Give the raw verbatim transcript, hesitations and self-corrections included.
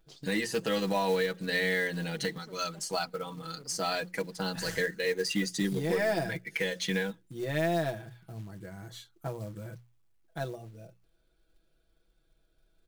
I used to throw the ball way up in the air, and then I would take my glove and slap it on my side a couple times like Eric Davis used to before yeah. he make the catch, you know? Yeah. Oh, my gosh. I love that. I love that.